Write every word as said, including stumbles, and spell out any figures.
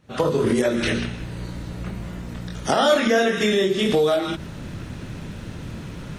അപ്പുറത്തൊരു റിയാലിറ്റി ഉണ്ട്. ആ റിയാലിറ്റിയിലേക്ക് പോകാൻ